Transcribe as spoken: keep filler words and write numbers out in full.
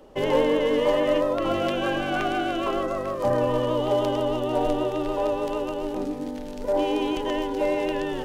See the news